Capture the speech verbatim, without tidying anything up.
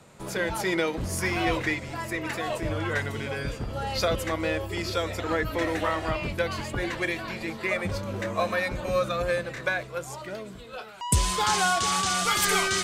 Tarantino, C E O baby, Sammy Tarantino, you already know what it is. Shout out to my man Feast, shout out to the Right Photo, Round Round Productions, stay with it, D J Damage, all my young boys out here in the back, let's go. Let's go!